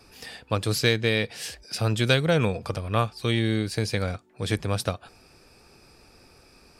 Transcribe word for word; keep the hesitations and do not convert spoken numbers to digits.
まあ女性でさんじゅう代ぐらいの方かな、そういう先生が教えてました。